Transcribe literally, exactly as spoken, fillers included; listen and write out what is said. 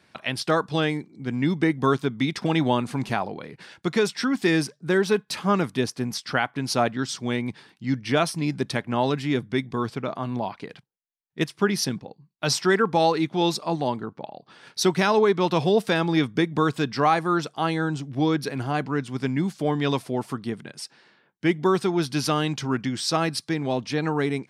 and start playing the new Big Bertha B twenty-one from Callaway. Because truth is, there's a ton of distance trapped inside your swing. You just need the technology of Big Bertha to unlock it. It's pretty simple. A straighter ball equals a longer ball. So Callaway built a whole family of Big Bertha drivers, irons, woods, and hybrids with a new formula for forgiveness. Big Bertha was designed to reduce side spin while generating